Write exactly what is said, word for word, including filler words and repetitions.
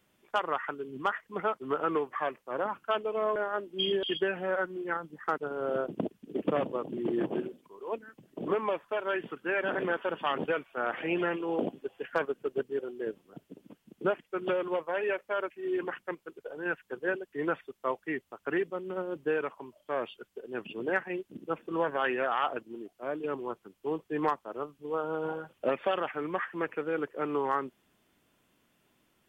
صرح للمحكمة بما أنه بحال صراح قال راه عندي اشتباه أني عندي حالة إصابة بفيروس كورونا، مما اضطر رئيس الدائرة أنها ترفع الجلسة حينا باتخاذ التدابير اللازمة. نفس الوضعية صارت في محكمة الاستئناف كذلك في نفس التوقيت تقريبا، دائرة خمسة عشر استئناف جناحي، نفس الوضعية، عائد من إيطاليا مواطن تونسي معترض، وصرح المحكمة كذلك أنه عند